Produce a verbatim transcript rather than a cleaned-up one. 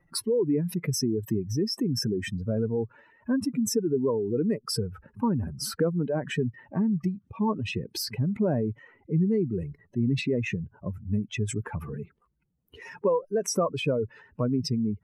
explore the efficacy of the existing solutions available, and to consider the role that a mix of finance, government action, and deep partnerships can play in enabling the initiation of nature's recovery. Well, let's start the show by meeting the